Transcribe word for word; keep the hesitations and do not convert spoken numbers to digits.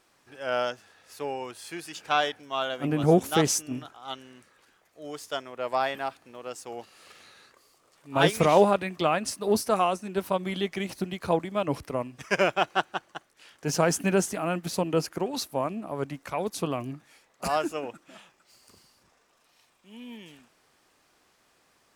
äh, so Süßigkeiten mal an den Hochfesten an Ostern oder Weihnachten oder so. Meine Eigentlich Frau hat den kleinsten Osterhasen in der Familie gekriegt und die kaut immer noch dran. Das heißt nicht, dass die anderen besonders groß waren, aber die kaut so lang. Also. mm.